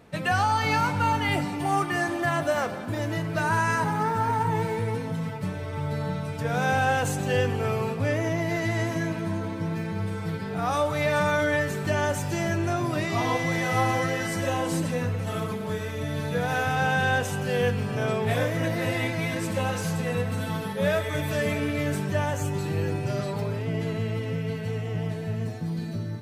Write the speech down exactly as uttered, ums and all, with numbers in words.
And all your money won't another minute by. Dust in the wind. All we are is dust in the wind. All we are is dust in the wind. Dust in the wind. Everything is dust in the wind. Everything is dust in the wind.